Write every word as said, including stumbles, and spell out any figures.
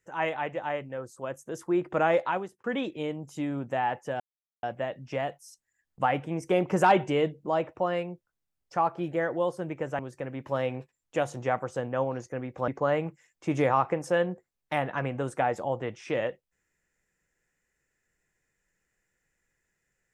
I, I, I had no sweats this week, but I, I was pretty into that uh, uh, that Jets Vikings game because I did like playing chalky Garrett Wilson because I was going to be playing Justin Jefferson. No one was going to be play, playing T J Hawkinson. And, I mean, those guys all did shit.